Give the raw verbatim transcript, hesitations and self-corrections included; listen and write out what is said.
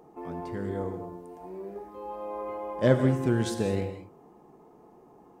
Ontario, every Thursday